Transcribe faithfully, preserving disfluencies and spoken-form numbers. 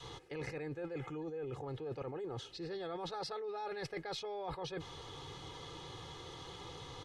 el gerente del club del Juventud de Torremolinos. Sí, señor. Vamos a saludar en este caso a José